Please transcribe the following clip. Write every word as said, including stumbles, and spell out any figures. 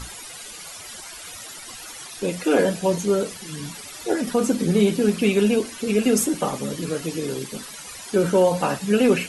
对个人投资，嗯，个人投资比例就就一个六就一个六四法则，就是说这个有一个，就是说百分之六十